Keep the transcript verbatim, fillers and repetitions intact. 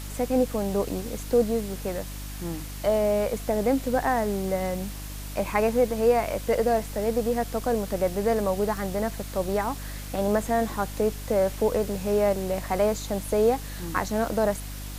سكني فندقي، استوديوز وكده. آه استخدمت بقى الحاجات اللي هي تقدر استغل بيها الطاقه المتجدده اللي موجوده عندنا في الطبيعه. يعني مثلا حطيت فوق اللي هي الخلايا الشمسيه عشان اقدر